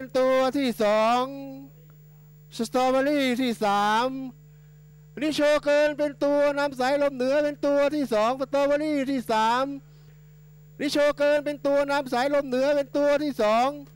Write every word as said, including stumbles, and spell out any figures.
ตัวที่สองสตรอเบอรี่ที่สามนิโชเกินเป็นตัวน้ำใสลมเหนือเป็นตัวที่สองสตรอเบอรี่ที่สามนิโชเกินเป็นตัวน้ำใสลมเหนือเป็นตัวที่สอง